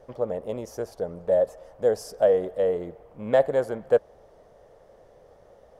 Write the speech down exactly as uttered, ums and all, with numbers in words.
implement any system that there's a, a mechanism that